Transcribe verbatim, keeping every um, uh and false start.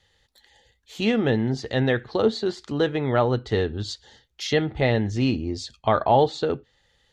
Humans and their closest living relatives, chimpanzees, are also